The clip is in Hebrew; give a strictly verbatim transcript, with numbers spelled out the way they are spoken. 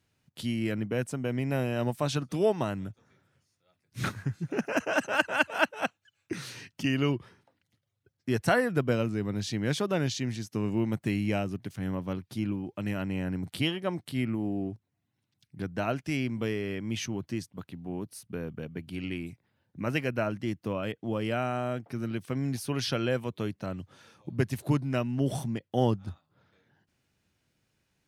כי אני בעצם במין המופע של טרומן. כאילו, יצא לי לדבר על זה עם אנשים, יש עוד אנשים שהסתובבו עם התהייה הזאת לפעמים, אבל כאילו, אני, אני, אני מכיר גם כאילו, גדלתי עם מישהו אוטיסט בקיבוץ, בגילי, מה זה גדלתי איתו? הוא היה, כזה לפעמים ניסו לשלב אותו איתנו, הוא בתפקוד נמוך מאוד,